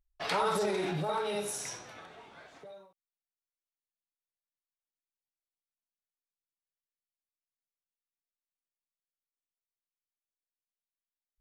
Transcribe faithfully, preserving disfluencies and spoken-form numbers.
Andrzej Iwaniec.